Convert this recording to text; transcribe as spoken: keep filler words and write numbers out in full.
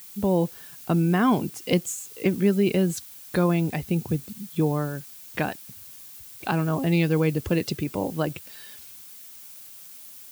amount. It's it really is going, I think, with your gut. I don't know any other way to put it to people. Like,